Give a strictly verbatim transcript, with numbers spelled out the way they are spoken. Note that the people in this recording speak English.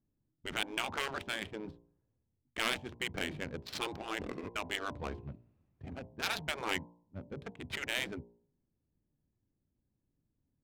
We've had no conversations. Guys, just be patient. At some point, there'll be a replacement. Damn it, that has been like, that took you two days and